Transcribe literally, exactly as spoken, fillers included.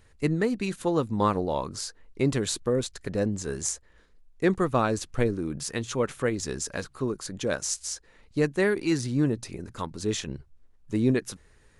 It may be full of monologues, interspersed cadenzas, improvised preludes, and short phrases, as Kulik suggests, yet there is unity in the composition. The units